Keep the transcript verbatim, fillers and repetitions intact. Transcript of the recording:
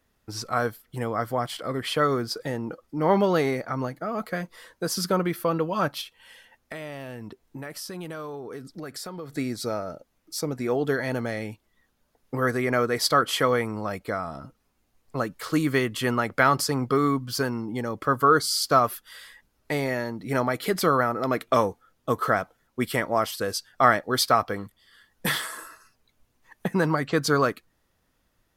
I've, you know, I've watched other shows, and normally I'm like, oh, okay, this is going to be fun to watch. And next thing you know, it's like some of these, uh, some of the older anime where they, you know, they start showing like, uh, like cleavage and like bouncing boobs and, you know, perverse stuff. And, you know, my kids are around and I'm like, oh, oh crap, we can't watch this. All right, we're stopping. And then my kids are like,